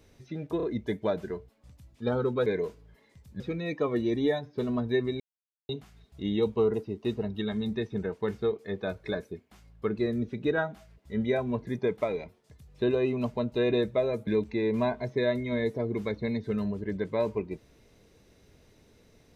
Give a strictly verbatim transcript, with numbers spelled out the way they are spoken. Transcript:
cinco y T cuatro. La agrupa cero. Las unidades de caballería son las más débiles y yo puedo resistir tranquilamente sin refuerzo estas clases, porque ni siquiera envía un monstruito de paga. Solo hay unos cuantos héroes de paga. Lo que más hace daño a estas agrupaciones son los monstruitos de paga, porque